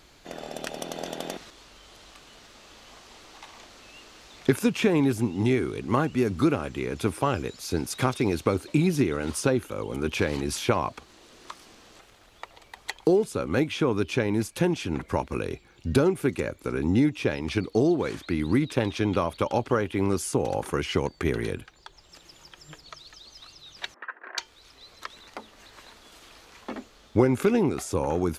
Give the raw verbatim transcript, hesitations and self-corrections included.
If the chain isn't new, it might be a good idea to file it, since cutting is both easier and safer when the chain is sharp. Also, make sure the chain is tensioned properly. Don't forget that a new chain should always be retensioned after operating the saw for a short period. When filling the saw with